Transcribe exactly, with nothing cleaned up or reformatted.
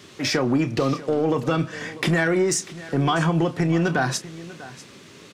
Show we've done all of them. Canary is, in my humble opinion, the best.